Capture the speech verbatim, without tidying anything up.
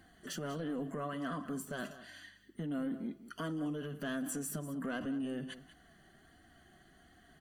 sexuality or growing up was that, you know, unwanted advances, someone grabbing you.